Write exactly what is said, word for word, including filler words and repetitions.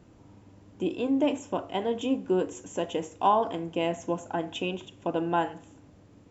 the index for energy goods such as oil and gas was unchanged for the month